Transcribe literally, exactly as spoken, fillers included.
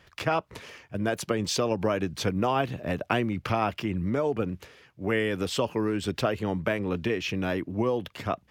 Cup, and that's been celebrated tonight at Amy Park in Melbourne, where the Socceroos are taking on Bangladesh in a World Cup